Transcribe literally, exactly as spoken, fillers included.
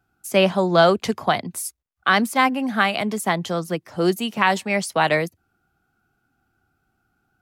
say hello to Quince. I'm snagging high-end essentials like cozy cashmere sweaters,